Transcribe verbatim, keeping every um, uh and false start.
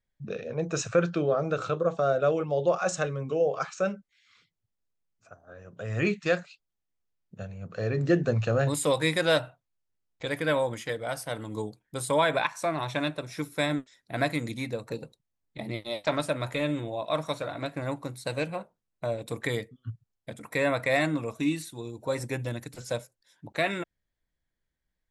د يعني أنت سافرت وعندك خبرة، فلو الموضوع أسهل من جوّه وأحسن، فيبقى يا ريت يا أخي، يعني يبقى يا ريت جدًا كمان. بص، هو كده كده كده كده هو مش هيبقى اسهل من جوه، بس هو هيبقى احسن عشان انت بتشوف، فاهم، اماكن جديده وكده. يعني انت مثلا مكان وارخص الاماكن اللي ممكن تسافرها آه تركيا. إمم. يعني تركيا مكان رخيص وكويس جدا انك انت تسافر. مكان